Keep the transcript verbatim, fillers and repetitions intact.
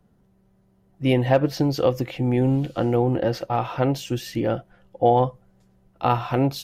The inhabitants of the commune are known as "Arhantsusier" or "Arhantsusienses".